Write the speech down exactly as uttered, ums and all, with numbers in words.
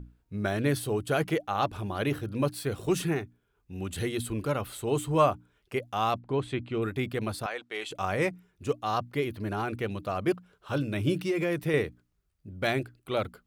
میں نے سوچا کہ آپ ہماری خدمت سے خوش ہیں۔ مجھے یہ سن کر افسوس ہوا کہ آپ کو سیکیورٹی کے مسائل پیش آئے جو آپ کے اطمینان کے مطابق حل نہیں کیے گئے تھے۔ (Bank clerk)